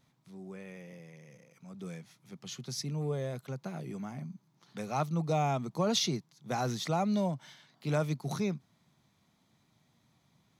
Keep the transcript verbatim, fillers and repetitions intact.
והוא מאוד אוהב. ופשוט עשינו הקלטה, יומיים. ברבנו גם, וכל השיט. ואז השלמנו, כאילו היה ויכוחים.